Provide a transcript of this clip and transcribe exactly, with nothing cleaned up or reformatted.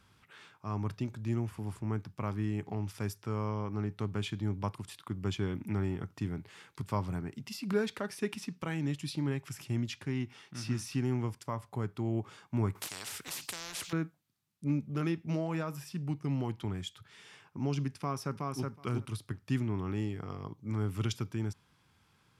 А, Мартин Кадинов в момента прави OnFest, нали, той беше един от батковците, който беше, нали, активен по това време. И ти си гледаш как всеки си прави нещо и си има някаква схемичка и mm-hmm. си е силен в това, в което му е кеф. И си кажеш, нали, мога аз да си бутам моето нещо. Може би това сега, това, сега От, ретроспективно, нали, ме връщате и не